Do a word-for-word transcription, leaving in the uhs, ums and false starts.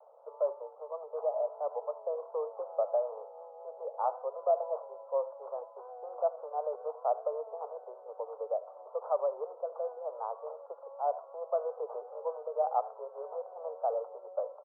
Sebaiknya kamu tidak esa bohota resources बताएंगे क्योंकि आज होने वाले हैं बिग बॉस सीजन सिक्सटीन का फिनाले जो सात बजे से हमें देखने को मिलेगा। तो खबर ये निकल रही है नागिन सिक्स आज छह बजे से देखने को मिलेगा आपके रेडियो चैनल काला टीवी पर।